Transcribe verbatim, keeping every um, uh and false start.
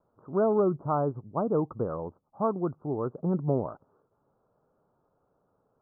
railroad ties, white oak barrels, hardwood floors, and more.